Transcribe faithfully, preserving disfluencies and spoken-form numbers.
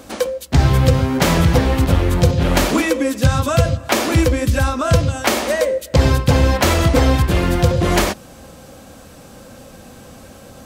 We be jamming, we be jamming, hey.